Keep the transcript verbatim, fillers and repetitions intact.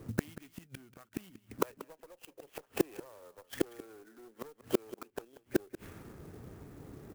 pays décide de partir, bah, il va falloir se concerter, hein, parce que le vote britannique